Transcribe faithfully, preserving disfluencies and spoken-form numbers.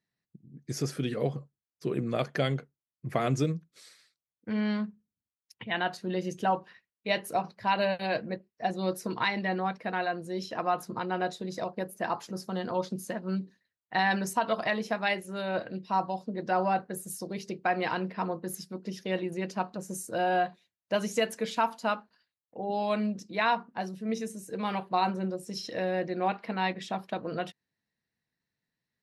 Ist das für dich auch so im Nachgang Wahnsinn? Mhm. Ja, natürlich. Ich glaube, jetzt auch gerade mit, also zum einen der Nordkanal an sich, aber zum anderen natürlich auch jetzt der Abschluss von den Ocean Seven. Ähm, das hat auch ehrlicherweise ein paar Wochen gedauert, bis es so richtig bei mir ankam und bis ich wirklich realisiert habe, dass es, äh, dass ich es jetzt geschafft habe. Und ja, also für mich ist es immer noch Wahnsinn, dass ich äh, den Nordkanal geschafft habe und natürlich